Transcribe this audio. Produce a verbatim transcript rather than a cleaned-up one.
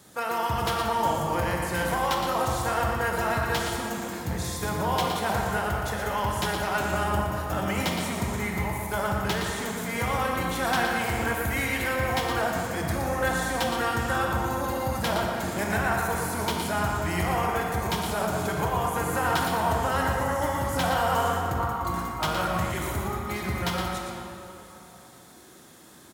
من آدم و اعتقاد داشتم به قدرشون، اشتباه کردم که راز قلبم همینجوری گفتم بهشون، خیالی کردیم رفیقمونم بدونشونم نبودم، به نخ و سوزم بیار به دوزم که باز زخما من روزم. الان دیگه خوب میدونم